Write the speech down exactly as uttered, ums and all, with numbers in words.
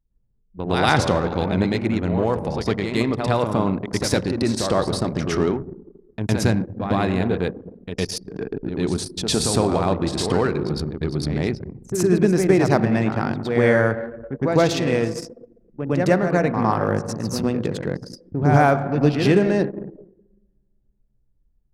the last article and then make it even more false, like a game of telephone, except it didn't start with something true. And then by the end of it, it's, it was just so wildly distorted, it was, it was amazing. So there's been this debate has happened many times where the question is, when Democratic moderates in swing districts who have legitimate